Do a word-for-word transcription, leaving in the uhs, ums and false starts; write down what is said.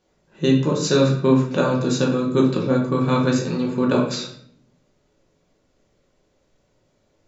He put sales growth down to several good tobacco harvests and new products.